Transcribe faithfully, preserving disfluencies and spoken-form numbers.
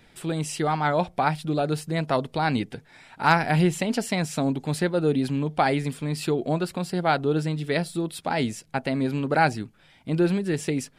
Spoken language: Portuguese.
influenciou a maior parte do lado ocidental do planeta. A, a recente ascensão do conservadorismo no país influenciou ondas conservadoras em diversos outros países, até mesmo no Brasil. Em dois mil e dezesseis,